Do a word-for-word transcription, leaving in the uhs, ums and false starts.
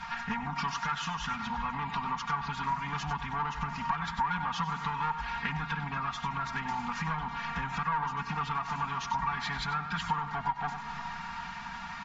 En muchos casos, el desbordamiento de los cauces de los ríos motivó los principales problemas, sobre todo en determinadas zonas de inundación. En Ferrol, los vecinos de la zona de Os Corrais y en Serantes fueron poco a poco